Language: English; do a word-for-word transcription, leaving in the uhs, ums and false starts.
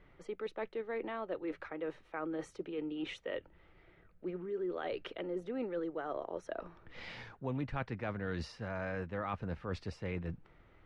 perspective right now that we've kind of found this to be a niche that we really like and is doing really well also. When we talk to governors, uh, they're often the first to say that